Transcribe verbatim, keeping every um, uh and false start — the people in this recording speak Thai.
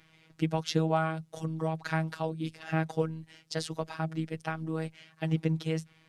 พี่บอกเชื่อว่าคนรอบข้างเขาอีกห้าคนจะสุขภาพดีไปตามด้วยอันนี้เป็นเคส